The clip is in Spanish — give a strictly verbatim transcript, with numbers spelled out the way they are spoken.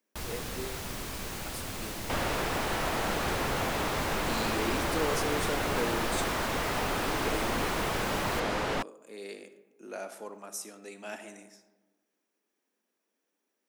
Este, así bien. Y esto va a ser usar una reducción. Eh, la formación de imágenes.